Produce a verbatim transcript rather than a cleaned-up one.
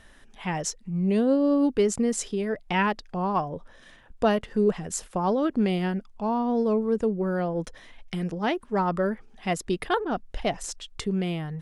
has no business here at all, but who has followed man all over the world and, like Robber, has become a pest to man.